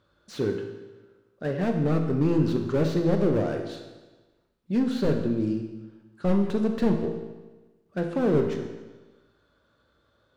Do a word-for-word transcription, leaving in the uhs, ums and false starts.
answered, I have not the means of dressing otherwise. You said to me, come to the temple. I followed you.